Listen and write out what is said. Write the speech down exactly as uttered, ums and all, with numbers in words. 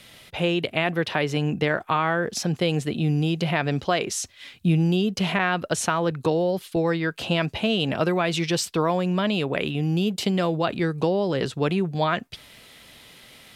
paid advertising, there are some things that you need to have in place. You need to have a solid goal for your campaign. Otherwise, you're just throwing money away. You need to know what your goal is. What do you want